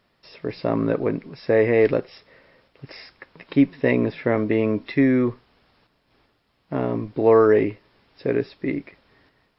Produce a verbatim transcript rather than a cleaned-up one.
For some that would say, hey, let's let's keep things from being too um, blurry, so to speak.